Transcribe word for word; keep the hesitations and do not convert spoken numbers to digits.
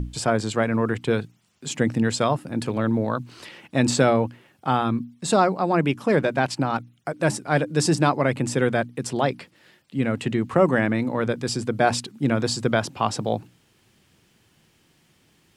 exercises, right, in order to strengthen yourself and to learn more. And so um, so I, I want to be clear that that's not that's I, this is not what I consider that it's like, you know, to do programming, or that this is the best, you know, this is the best possible